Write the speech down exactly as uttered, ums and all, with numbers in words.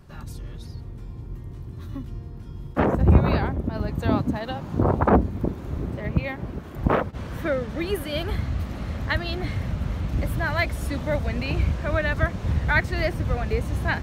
Bastards. So here we are. My legs are all tied up. They're here. Freezing. I mean, it's not like super windy or whatever. Or actually, it's super windy. It's just not